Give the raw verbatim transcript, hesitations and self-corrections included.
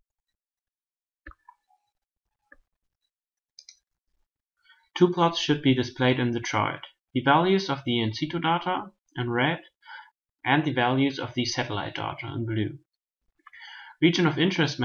Two plots should be displayed in the chart: the values of the in situ data in red and the values of the satellite data in blue. Region of interest